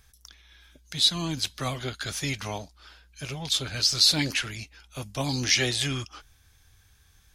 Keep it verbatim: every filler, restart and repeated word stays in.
Besides Braga Cathedral, it also has the sanctuary of Bom Jesus.